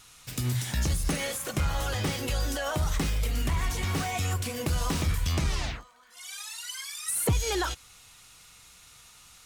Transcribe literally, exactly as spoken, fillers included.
Just miss the ball and then you'll know. Imagine where you can go. Setting it up.